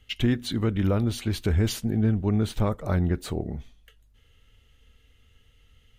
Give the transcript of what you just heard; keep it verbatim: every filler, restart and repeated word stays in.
stets über die Landesliste Hessen in den Bundestag eingezogen.